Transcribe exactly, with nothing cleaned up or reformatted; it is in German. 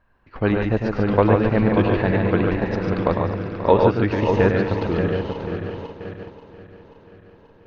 Die Qualitätskontrolle käme durch keine Qualitätskontrolle, außer durch sich selbst natürlich.